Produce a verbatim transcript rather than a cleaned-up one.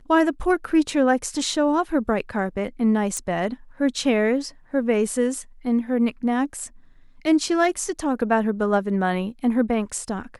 Why, the poor creature likes to show off her bright carpet and nice bed, her chairs, her vases, and her knickknacks, and she likes to talk about her beloved money and her bank stock.